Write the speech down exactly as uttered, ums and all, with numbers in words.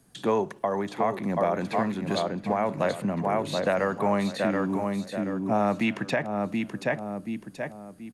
scope are we talking about in terms of just wildlife numbers that are going to uh, be protected? Uh, be protect. Uh, be protect. Uh, be